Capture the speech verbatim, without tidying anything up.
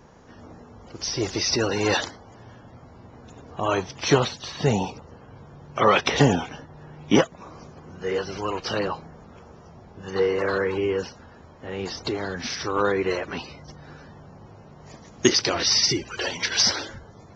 Let's see if he's still here. I've just seen a raccoon. Yep, there's his little tail. There he is, and he's staring straight at me. This guy's super dangerous.